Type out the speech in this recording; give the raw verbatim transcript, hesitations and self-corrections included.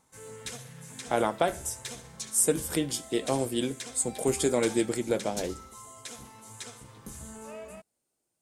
À l'impact, Selfridge et Orville sont projetés dans les débris de l'appareil.